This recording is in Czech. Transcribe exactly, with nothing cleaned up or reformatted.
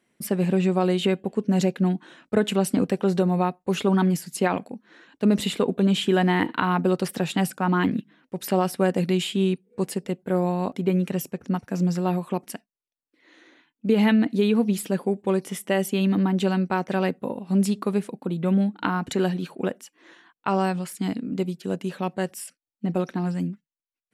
se vyhrožovali, že pokud neřeknu, proč vlastně utekl z domova, pošlou na mě sociálku. To mi přišlo úplně šílené a bylo to strašné zklamání. Popsala svoje tehdejší pocity pro týdeník Respekt matka zmizelého chlapce. Během jejího výslechu policisté s jejím manželem pátrali po Honzíkovi v okolí domu a přilehlých ulic, ale vlastně devítiletý chlapec nebyl k nalezení.